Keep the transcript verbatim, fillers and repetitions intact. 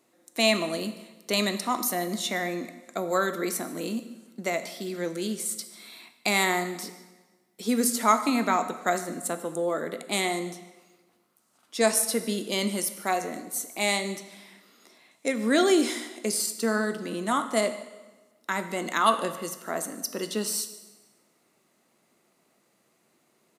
family. Damon Thompson sharing a word recently that he released, and he was talking about the presence of the Lord and just to be in his presence. And it really, it stirred me. Not that I've been out of his presence, but it just,